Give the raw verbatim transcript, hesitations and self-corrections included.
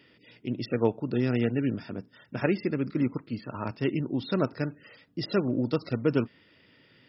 in isagoo ku dayanaya Nabi Maxamed naxariistii nabadgelyo korkiisa ahaatee in uu sanadkan isagu uu dadka bedel